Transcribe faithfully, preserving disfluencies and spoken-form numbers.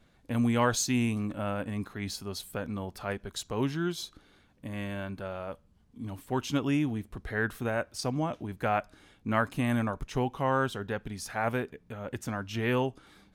And we are seeing uh, an increase of those fentanyl type exposures. And, uh, you know, fortunately, we've prepared for that somewhat. We've got Narcan in our patrol cars. Our deputies have it. Uh, it's in our jail.